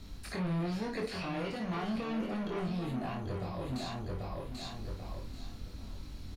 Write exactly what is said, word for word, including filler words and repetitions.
Gemüse, Getreide, Mandeln und Oliven angebaut. angebaut, angebaut.